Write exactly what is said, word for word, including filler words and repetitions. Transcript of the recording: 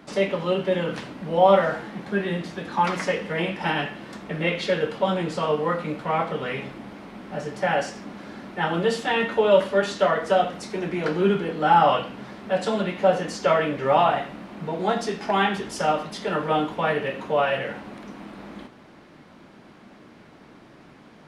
take a little bit of water and put it into the condensate drain pan and make sure the plumbing's all working properly as a test. Now when this fan coil first starts up, it's going to be a little bit loud. That's only because it's starting dry. But once it primes itself, it's going to run quite a bit quieter.